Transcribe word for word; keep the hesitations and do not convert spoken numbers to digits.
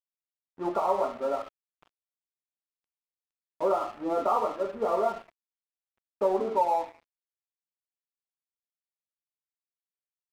要搞勻佢啦。好啦，然後打勻咗之後咧，到呢個